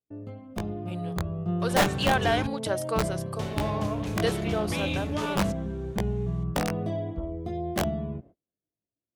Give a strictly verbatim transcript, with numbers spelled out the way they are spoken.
Ay, no. O sea, y habla de muchas cosas, como desglosa también